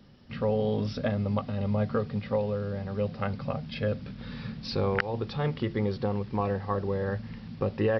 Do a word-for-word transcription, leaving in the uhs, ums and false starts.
controls and, the, and a microcontroller and a real-time clock chip. So all the timekeeping is done with modern hardware, but the